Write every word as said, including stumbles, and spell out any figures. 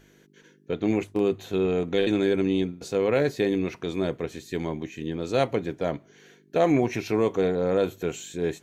Потому что вот Галина, наверное, мне не даст соврать, я немножко знаю про систему обучения на Западе, там, там очень широкая развитая